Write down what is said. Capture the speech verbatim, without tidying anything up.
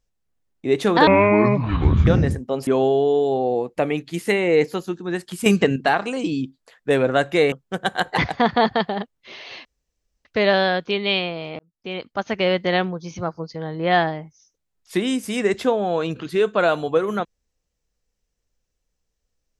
Y de hecho, de opciones, entonces yo también quise, estos últimos días quise intentarle y de verdad que Pero tiene, tiene, pasa que debe tener muchísimas funcionalidades. sí, sí, de hecho, inclusive para mover una